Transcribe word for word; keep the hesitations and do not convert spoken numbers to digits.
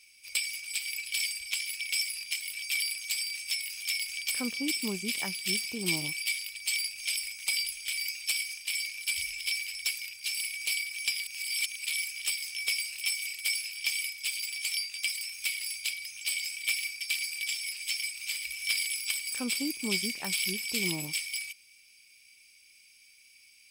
Complete Musikarchiv Demo. Complete Musikarchiv Demo.